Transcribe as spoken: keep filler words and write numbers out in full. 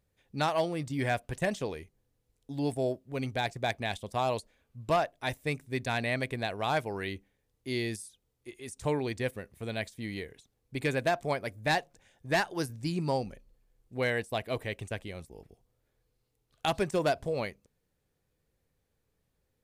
not only do you have potentially Louisville winning back-to-back national titles, but I think the dynamic in that rivalry is is totally different for the next few years. Because at that point, like that that was the moment where it's like, okay, Kentucky owns Louisville. Up until that point,